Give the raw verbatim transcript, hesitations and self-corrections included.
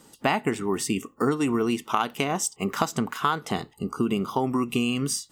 Backers will receive early release podcasts and custom content, including homebrew games,